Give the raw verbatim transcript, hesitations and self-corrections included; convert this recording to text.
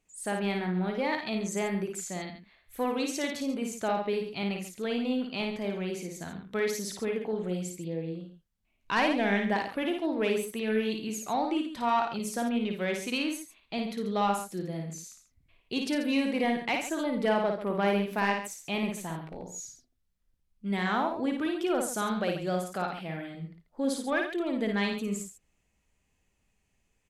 Saviana Moya and Zen Dixon, for researching this topic and explaining anti-racism versus critical race theory. I learned that critical race theory is only taught in some universities and to law students. Each of you did an excellent job at providing facts and examples. Now, we bring you a song by Gil Scott-Heron, whose work during the nineteen